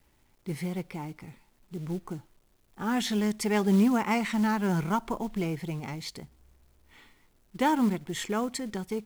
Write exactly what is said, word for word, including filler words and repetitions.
De verrekijker, de boeken, aarzelen terwijl de nieuwe eigenaar een rappe oplevering eiste. Daarom werd besloten dat ik,